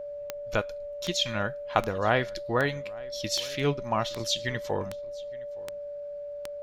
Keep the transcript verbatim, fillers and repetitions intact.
that Kitchener had arrived wearing his field marshal's uniform.